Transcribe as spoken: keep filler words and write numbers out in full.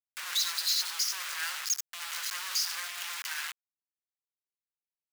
cursant estudis teatrals mentre feia el servei militar.